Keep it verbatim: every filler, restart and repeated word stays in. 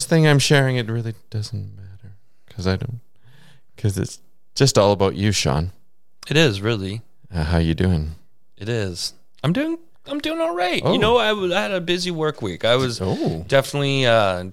thing I'm sharing, it really doesn't matter because I don't, because it's just all about you, Sean. It is really. Uh, how you doing? It is. I'm doing. I'm doing all right. Oh. You know, I, w- I had a busy work week. I was oh. definitely uh,